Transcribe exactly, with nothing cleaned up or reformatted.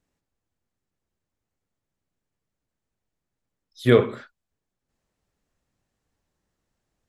Yok.